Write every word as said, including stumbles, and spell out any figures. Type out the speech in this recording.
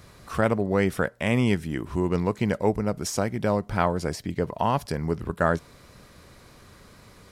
credible way for any of you who have been looking to open up the psychedelic powers I speak of often with regards